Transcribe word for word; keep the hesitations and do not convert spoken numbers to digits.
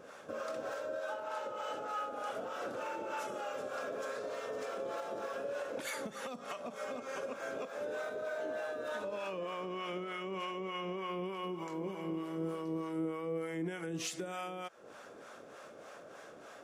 نوشتم